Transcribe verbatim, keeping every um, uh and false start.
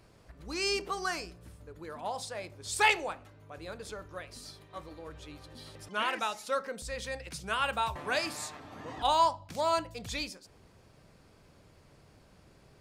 We believe that we are all saved the same way by the undeserved grace of the Lord Jesus. It's not yes. about circumcision. It's not about race. We're all one in Jesus.